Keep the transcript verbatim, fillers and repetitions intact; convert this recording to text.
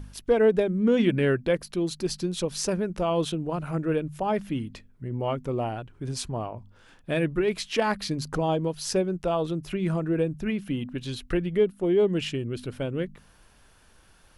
It's better than millionaire Dextel's distance of seven thousand one hundred five feet, remarked the lad with a smile. And it breaks Jackson's climb of seven thousand three hundred three feet, which is pretty good for your machine, Mister Fenwick.